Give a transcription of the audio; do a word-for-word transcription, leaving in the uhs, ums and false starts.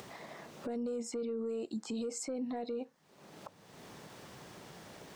banezerewe igihe sentare